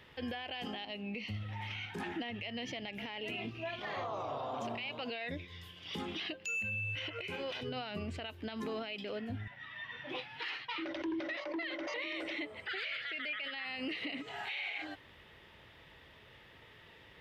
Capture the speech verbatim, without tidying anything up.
Sandara nag nag ano siya naghaling. So kaya pa girl. So, ano ang sarap ng buhay doon. Sige ka lang.